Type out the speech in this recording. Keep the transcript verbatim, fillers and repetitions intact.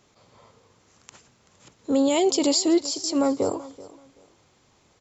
меня интересует ситимобил